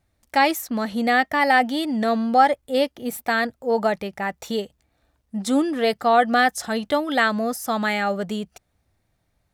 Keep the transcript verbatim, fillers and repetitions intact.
एक्काइस महिनाका लागि नम्बर एक स्थान ओगटेका थिए, जुन रेकर्डमा छैटौँ लामो समयावधि थियो।